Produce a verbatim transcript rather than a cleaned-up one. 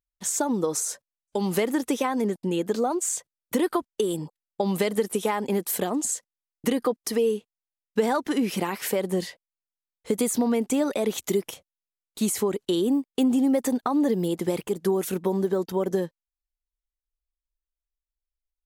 Sandos. Om verder te gaan in het Nederlands, druk op één. Om verder te gaan in het Frans, druk op twee. We helpen u graag verder. Het is momenteel erg druk. Kies voor één indien u met een andere medewerker doorverbonden wilt worden.